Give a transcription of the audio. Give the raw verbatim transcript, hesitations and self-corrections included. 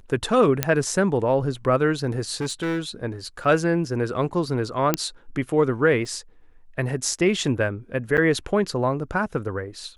The toad had assembled all his brothers and his sisters and his cousins and his uncles and his aunts before the race, and had stationed them at various points along the path of the race.